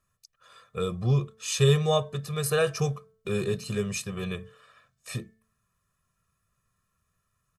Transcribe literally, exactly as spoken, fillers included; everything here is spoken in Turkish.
E, bu şey muhabbeti mesela çok e, etkilemişti beni. Fi-